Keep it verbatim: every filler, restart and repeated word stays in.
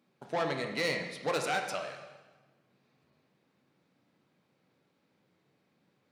performing in games. What does that tell you?